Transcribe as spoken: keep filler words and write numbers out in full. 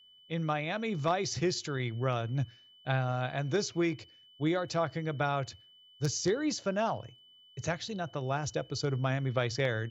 in Miami Vice history run. Uh, and this week, we are talking about the series finale. It's actually not the last episode of Miami Vice aired.